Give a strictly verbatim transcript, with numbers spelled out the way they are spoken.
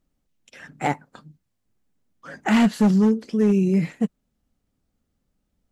A- Absolutely.